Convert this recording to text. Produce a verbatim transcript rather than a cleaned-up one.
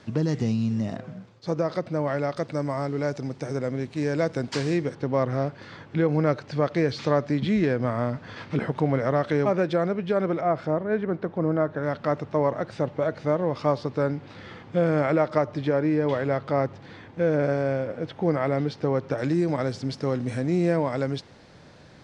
البلدين. صداقتنا وعلاقتنا مع الولايات المتحدة الأمريكية لا تنتهي باعتبارها اليوم هناك اتفاقية استراتيجية مع الحكومة العراقية. هذا جانب. الجانب الآخر يجب أن تكون هناك علاقات تتطور أكثر فأكثر، وخاصة علاقات تجارية وعلاقات تكون على مستوى التعليم وعلى مستوى المهنية وعلى مستوى